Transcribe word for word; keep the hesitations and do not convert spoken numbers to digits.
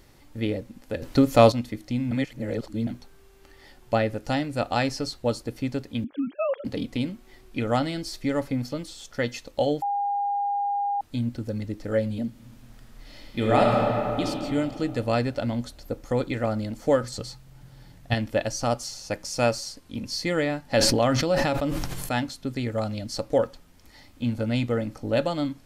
via the two thousand fifteen Numic Rail Agreement. By the time the ISIS was defeated in two thousand eighteen, Iranian sphere of influence stretched all into the Mediterranean. Iraq is currently divided amongst the pro-Iranian forces, and the Assad's success in Syria has largely happened thanks to the Iranian support. In the neighboring Lebanon,